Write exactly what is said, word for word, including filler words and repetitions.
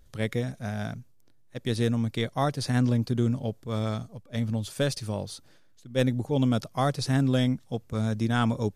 prikken. Uh, heb je zin om een keer artist handling te doen op, uh, op een van onze festivals? Dus toen ben ik begonnen met artist handling op uh, Dynamo O P